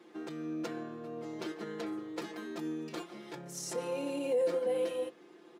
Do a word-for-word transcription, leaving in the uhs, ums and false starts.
ceiling